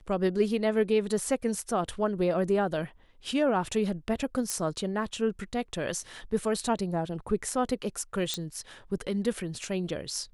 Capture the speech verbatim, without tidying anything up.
Probably he never gave it a second's thought one way or the other. Hereafter you had better consult your natural protectors before starting out on quixotic excursions with indifferent strangers.